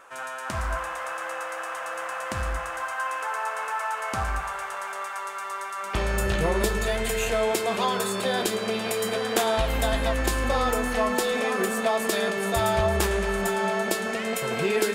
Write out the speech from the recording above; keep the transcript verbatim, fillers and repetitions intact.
Don't intend to show up the hardest telling me the path I have to follow from here is lost and found. From here